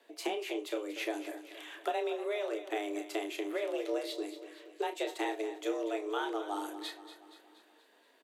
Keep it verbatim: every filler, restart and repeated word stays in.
attention to each other. But I mean really paying attention, really listening, not just having dueling monologues.